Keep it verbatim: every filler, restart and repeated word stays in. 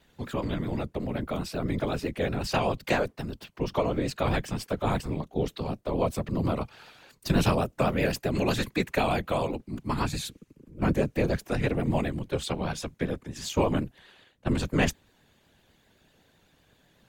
onko sulla ongelmia unettomuuden kanssa ja minkälaisia keinoja sä oot käyttänyt. Plus kolme viisi kahdeksan nolla kahdeksan nolla kuusi nolla nolla nolla WhatsApp-numero. Sinne saa laittaa viestiä. Mulla on siis pitkä aika ollut. Mähän siis, mä en tiedä tietääkö tätä hirveän moni, mutta jossain vaiheessa pidettiin siis Suomen tämmöiset mest...